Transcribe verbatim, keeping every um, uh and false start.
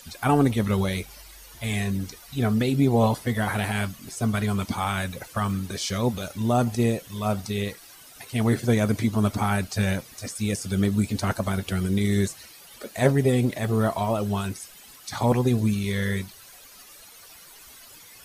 I don't want to give it away. And, you know, maybe we'll figure out how to have somebody on the pod from the show, but loved it, loved it. I can't wait for the other people on the pod to, to see it so that maybe we can talk about it during the news. But Everything, Everywhere, All at Once, totally weird.